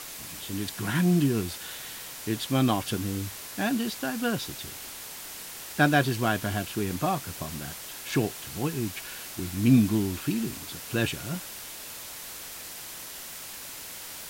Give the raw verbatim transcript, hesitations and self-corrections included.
It's in its grandeurs, its monotony, and its diversity. And that is why perhaps we embark upon that short voyage with mingled feelings of pleasure